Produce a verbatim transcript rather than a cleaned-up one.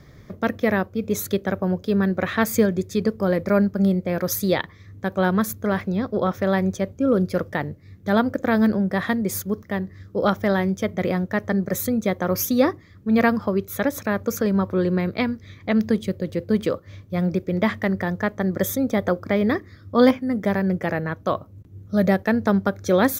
Parkir rapi di sekitar pemukiman berhasil diciduk oleh drone pengintai Rusia. Tak lama setelahnya, U A V Lancet diluncurkan. Dalam keterangan unggahan disebutkan, U A V Lancet dari Angkatan Bersenjata Rusia menyerang howitzer seratus lima puluh lima milimeter M tujuh tujuh tujuh yang dipindahkan ke Angkatan Bersenjata Ukraina oleh negara-negara NATO. Ledakan tampak jelas